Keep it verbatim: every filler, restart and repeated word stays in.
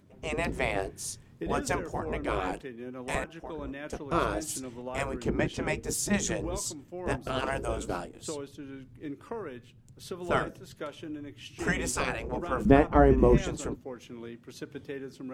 in advance it what's important to God and to us, and we commit to make decisions that honor those values. So as to encourage civilized discussion and exchange. Pre-deciding will prevent our emotions from, unfortunately, precipitated some